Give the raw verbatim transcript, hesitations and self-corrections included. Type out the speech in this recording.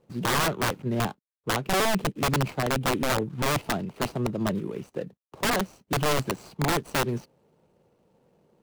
You don't want right from the app. Rocket Money can even try to get you a refund for some of the money you wasted. Plus, you can use the smart savings